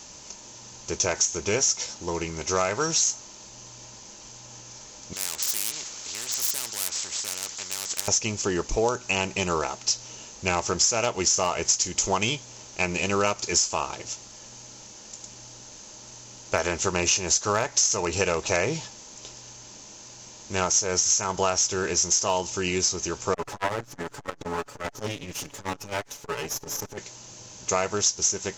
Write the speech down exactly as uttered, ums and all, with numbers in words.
Detects the disc, loading the drivers. Now see, here's the Sound Blaster setup, and now it's asking for your port and interrupt. Now from setup we saw it's two twenty, and the interrupt is five. That information is correct, so we hit OK. Now it says the Sound Blaster is installed for use with your Pro card. For your card to work correctly, you should contact for a specific driver-specific